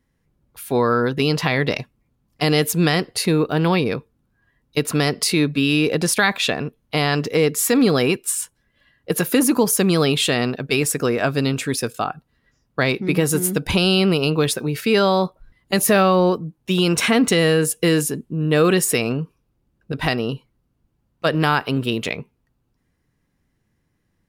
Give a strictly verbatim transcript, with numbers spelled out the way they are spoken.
for the entire day. And it's meant to annoy you. It's meant to be a distraction. And it simulates, it's a physical simulation, basically, of an intrusive thought, right? Mm-hmm. Because it's the pain, the anguish that we feel. And so the intent is, is noticing the penny, but not engaging.